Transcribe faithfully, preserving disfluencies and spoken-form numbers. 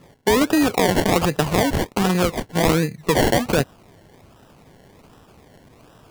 We're looking at all four of the house, and for the subject